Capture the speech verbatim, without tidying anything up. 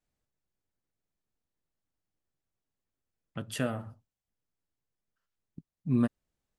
अच्छा। मैं